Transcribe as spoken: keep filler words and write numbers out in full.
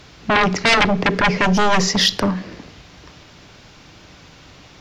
Мультфильм «Ты приходи, если что».